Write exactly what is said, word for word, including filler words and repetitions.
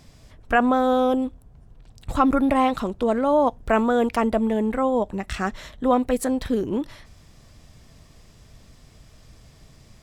ประเมินความรุนแรงของตัวโรคประเมินการดำเนินโรคนะคะรวมไปจนถึง